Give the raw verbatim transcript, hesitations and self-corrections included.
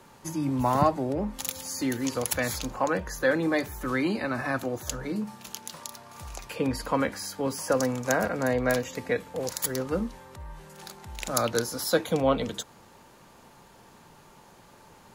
The Marvel series of Phantom Comics. They only made three and I have all three. King's Comics was selling that and I managed to get all three of them. Uh, there's a second one in between.